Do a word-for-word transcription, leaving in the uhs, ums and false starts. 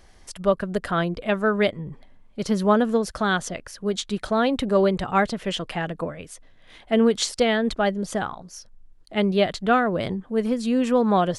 best book of the kind ever written. It is one of those classics which decline to go into artificial categories, and which stand by themselves. And yet Darwin, with his usual modesty,